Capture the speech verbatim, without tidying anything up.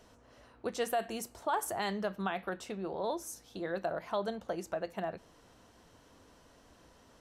which is that these plus end of microtubules here that are held in place by the kinetic